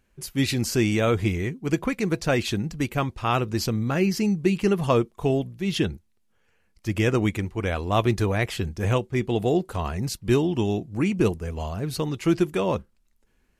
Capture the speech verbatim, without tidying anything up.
It's Vision C E O here with a quick invitation to become part of this amazing beacon of hope called Vision. Together we can put our love into action to help people of all kinds build or rebuild their lives on the truth of God.